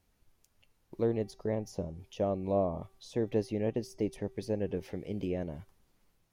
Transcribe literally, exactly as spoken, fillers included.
Learned's grandson, John Law, served as United States Representative from Indiana.